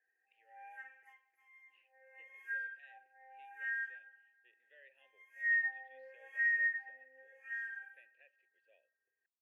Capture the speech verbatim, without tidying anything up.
here I am. So, and here you are again. Very humble. How much did you sell that website for? It's a fantastic result.